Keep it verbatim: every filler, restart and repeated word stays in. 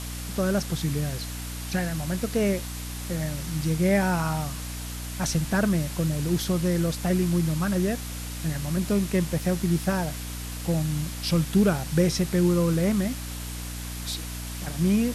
todas las posibilidades. O sea, en el momento que eh, llegué a, a sentarme con el uso de los Tiling Window Manager, en el momento en que empecé a utilizar con soltura B S P W M, pues, para mí